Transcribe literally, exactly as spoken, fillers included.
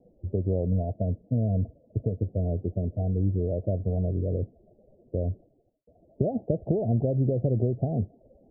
because we're on the offense and defensive center at the same time. They usually like having one or the other. So, yeah, that's cool. I'm glad you guys had a great time.